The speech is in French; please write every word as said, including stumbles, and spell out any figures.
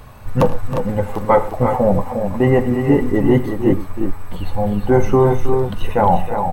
Non, il ne faut pas confondre l'égalité et l'équité, qui sont deux choses différentes.